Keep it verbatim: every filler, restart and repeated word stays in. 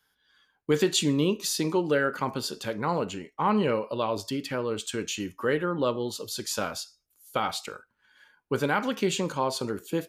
With its unique single-layer composite technology, Onyo allows detailers to achieve greater levels of success faster. With an application cost under